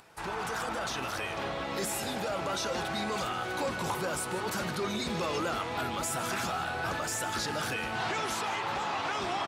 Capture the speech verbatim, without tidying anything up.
הספורט החדש שלכם, עשרים וארבע שעות ביממה, כל כוכבי הספורט הגדולים בעולם על מסך אחד, המסך שלכם.